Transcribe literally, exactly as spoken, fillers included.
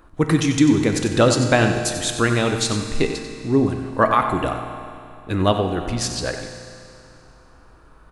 What could you do against a dozen bandits who spring out of some pit, ruin, or aqueduct and level their pieces at you?